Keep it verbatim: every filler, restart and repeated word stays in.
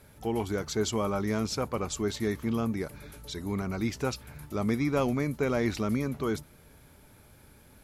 protocolos de acceso a la alianza para Suecia y Finlandia. Según analistas, la medida aumenta el aislamiento